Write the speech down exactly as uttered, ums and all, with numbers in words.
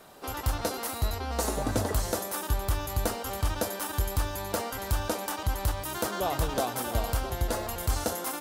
Allah Allah Allah.